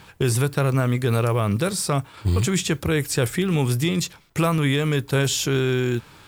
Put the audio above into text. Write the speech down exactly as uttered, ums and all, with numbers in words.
z weteranami generała Andersa. Mhm. Oczywiście projekcja filmów, zdjęć. Planujemy też